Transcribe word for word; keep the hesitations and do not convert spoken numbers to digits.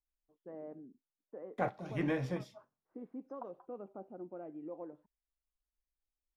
Eh, eh, bueno, Cartagineses. sí, sí, todos, todos pasaron por allí. Luego los